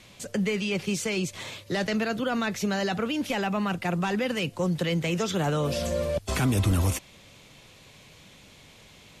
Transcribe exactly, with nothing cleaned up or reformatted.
de dieciséis. La temperatura máxima de la provincia la va a marcar Valverde con treinta y dos grados. Cambia tu negocio.